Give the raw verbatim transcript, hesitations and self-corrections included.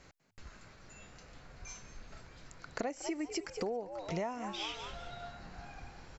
Красивый тик ток, пляж.